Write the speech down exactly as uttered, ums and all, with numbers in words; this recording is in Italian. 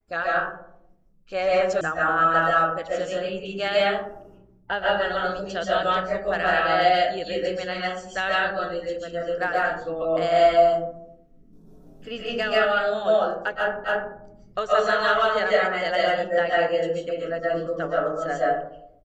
che da persone litiche avevano cominciato anche a comparare il regime nazista con il regime democratico e criticavano molto, osannavano chiaramente la libertà che il regime democratico con sé.